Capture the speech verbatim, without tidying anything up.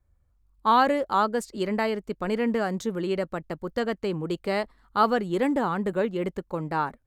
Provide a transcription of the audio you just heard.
ஆறு ஆகஸ்ட் இரண்டாயிரத்து பன்னிரண்டு அன்று வெளியிடப்பட்ட புத்தகத்தை முடிக்க அவர் இரண்டு ஆண்டுகள் எடுத்துக்கொண்டார்.